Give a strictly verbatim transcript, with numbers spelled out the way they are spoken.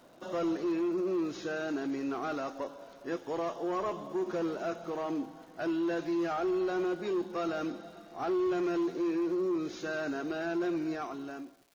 خلق الإنسان من علق اقرأ وربك الأكرم الذي علم بالقلم علم الإنسان ما لم يعلم